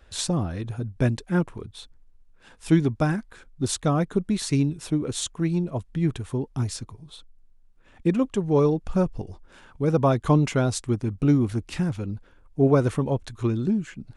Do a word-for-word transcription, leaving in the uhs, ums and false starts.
side had bent outwards. Through the back, the sky could be seen through a screen of beautiful icicles. It looked a royal purple, whether by contrast with the blue of the cavern, or whether from optical illusion.